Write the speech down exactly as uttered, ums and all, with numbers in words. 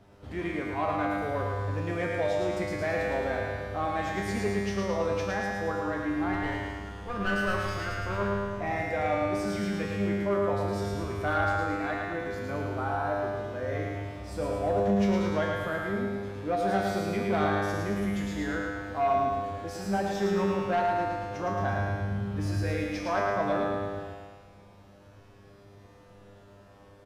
Beauty of Automat four and the new Impulse really takes advantage of all that. Um, as you can see, the control of the transport right behind me. What a nice little transport. And um, this is using the Huey protocol, so this is really fast, really accurate. There's no lag or delay. So all the controls are right in front of you. We also have some new guys, some new features here. Um, this is not just your normal back of the drum pad. This is a tricolor